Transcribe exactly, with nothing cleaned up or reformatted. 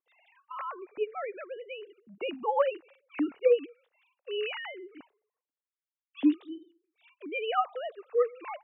Oh, if I remember the name, Big Boy, Two-Face, and Tiki. And then he also has, of course,